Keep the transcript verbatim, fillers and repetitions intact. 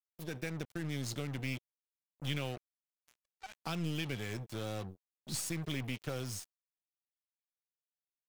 that then the premium is going to be, you know, unlimited, uh, simply because